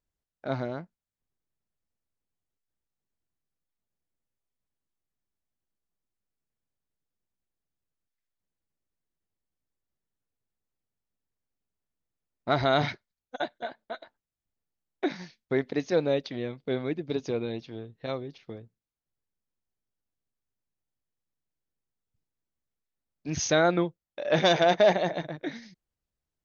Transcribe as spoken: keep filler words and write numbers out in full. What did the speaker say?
Aham. Aham. Foi impressionante mesmo. Foi muito impressionante, velho. Realmente foi. Insano.